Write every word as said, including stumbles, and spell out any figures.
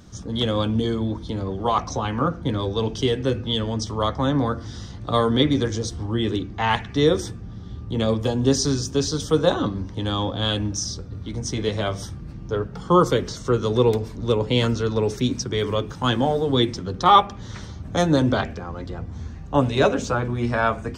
you know, a new, you know, rock climber, you know, a little kid that, you know, wants to rock climb, or, or maybe they're just really active, you know, then this is, this is for them, you know, and you can see they have, they're perfect for the little, little hands or little feet to be able to climb all the way to the top and then back down again. On the other side, we have the